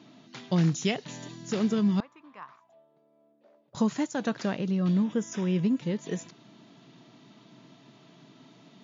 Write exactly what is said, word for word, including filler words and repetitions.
Und jetzt zu unserem heutigen Gast. Professor Doktor Eleonore Zoe Winkels ist